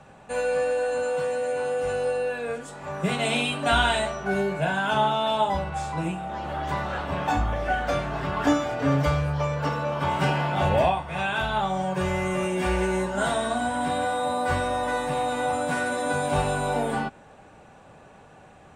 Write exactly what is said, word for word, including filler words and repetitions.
In a night without sleep, I walk out alone.